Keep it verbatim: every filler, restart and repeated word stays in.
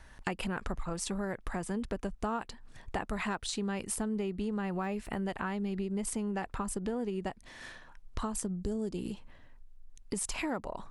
I cannot propose to her at present, but the thought that perhaps she might someday be my wife and that I may be missing that possibility, that possibility is terrible.